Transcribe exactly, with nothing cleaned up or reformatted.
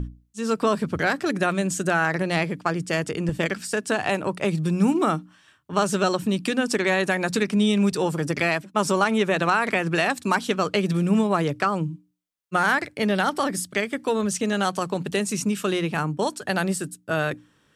Het is ook wel gebruikelijk dat mensen daar hun eigen kwaliteiten in de verf zetten en ook echt benoemen wat ze wel of niet kunnen, terwijl je daar natuurlijk niet in moet overdrijven. Maar zolang je bij de waarheid blijft, mag je wel echt benoemen wat je kan. Maar in een aantal gesprekken komen misschien een aantal competenties niet volledig aan bod. En dan is het uh,